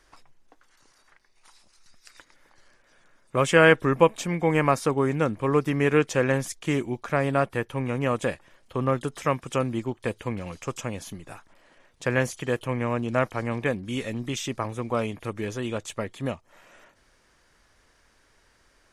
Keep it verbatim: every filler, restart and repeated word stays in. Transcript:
러시아의 불법 침공에 맞서고 있는 볼로디미르 젤렌스키 우크라이나 대통령이 어제 도널드 트럼프 전 미국 대통령을 초청했습니다. 젤렌스키 대통령은 이날 방영된 미 엔 비 씨 방송과의 인터뷰에서 이같이 밝히며